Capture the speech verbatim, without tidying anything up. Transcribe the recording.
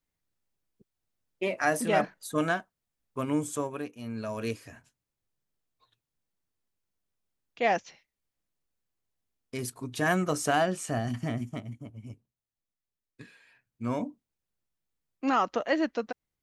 ¿Qué hace una Ya. persona con un sobre en la oreja? ¿Qué hace? Escuchando salsa. ¿No? No, to- ese total.